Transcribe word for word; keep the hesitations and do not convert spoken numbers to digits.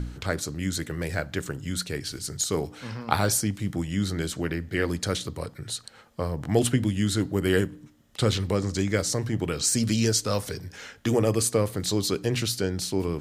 types of music and may have different use cases. And so mm-hmm. I see people using this where they barely touch the buttons. Uh, but most people use it where they're touching buttons. Then you got some people that are C V and stuff and doing other stuff. And so it's an interesting sort of